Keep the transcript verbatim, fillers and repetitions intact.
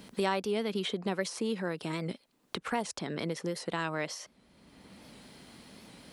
The idea that he should never see her again depressed him in his lucid hours.